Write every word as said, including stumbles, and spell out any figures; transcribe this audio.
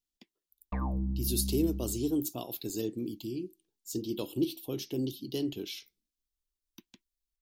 Die Systeme basieren zwar auf derselben Idee, sind jedoch nicht vollständig identisch.